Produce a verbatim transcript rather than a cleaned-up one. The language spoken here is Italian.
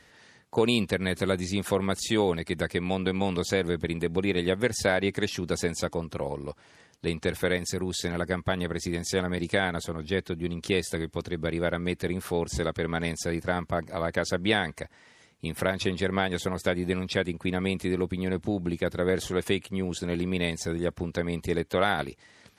Con internet la disinformazione, che da che mondo in mondo serve per indebolire gli avversari, è cresciuta senza controllo. Le interferenze russe nella campagna presidenziale americana sono oggetto di un'inchiesta che potrebbe arrivare a mettere in forse la permanenza di Trump alla Casa Bianca. In Francia e in Germania sono stati denunciati inquinamenti dell'opinione pubblica attraverso le fake news nell'imminenza degli appuntamenti elettorali.